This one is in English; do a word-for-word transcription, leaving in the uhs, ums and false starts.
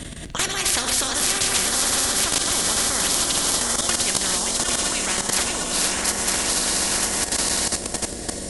I myself saw the